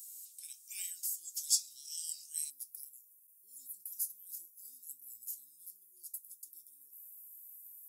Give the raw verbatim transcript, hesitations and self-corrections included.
kind of Iron Fortress and long-range gunning. Or you can customize your own embryo machine using the rules to put together your